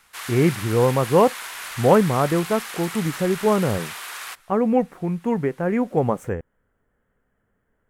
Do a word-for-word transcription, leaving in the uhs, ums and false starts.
এই ভিৰৰ মাজত মই মা-দেউতাক ক'তো বিচাৰি পোৱা নাই আৰু মোৰ ফোনটোৰ বেটাৰীও কম আছে।